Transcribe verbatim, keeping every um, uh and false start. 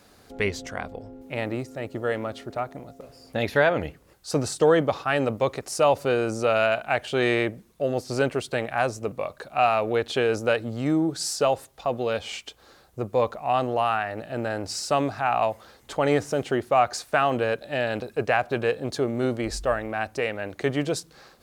space travel. Andy, thank you very much for talking with us. Thanks for having me. So the story behind the book itself is uh, actually almost as interesting as the book, uh, which is that you self-published the book online, and then somehow twentieth Century Fox found it and adapted it into a movie starring Matt Damon. Could you just